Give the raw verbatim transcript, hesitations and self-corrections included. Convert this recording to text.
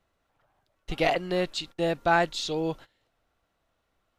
to getting the, the badge, so